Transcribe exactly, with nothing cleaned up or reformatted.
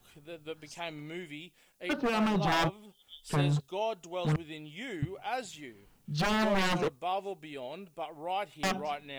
that, that became a movie, Eat My Love, says God dwells within you as you. God is not above or beyond, but right here, right now.